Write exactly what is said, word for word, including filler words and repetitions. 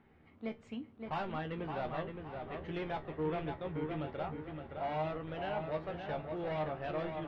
Let's see. Let's Hi, my name is Raghav. Actually मैं आपका programme देखता हूँ ब्यूटी मंत्रा और मैंने ना बहुत सारे शैम्पू और हेयर ऑयल यूज